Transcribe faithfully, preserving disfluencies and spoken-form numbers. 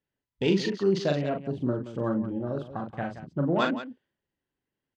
basically setting up this merch store and doing all this podcast. Number one,